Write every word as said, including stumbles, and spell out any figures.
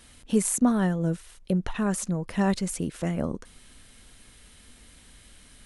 His smile of impersonal courtesy failed.